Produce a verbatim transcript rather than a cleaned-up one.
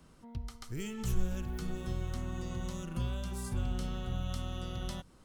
incerto.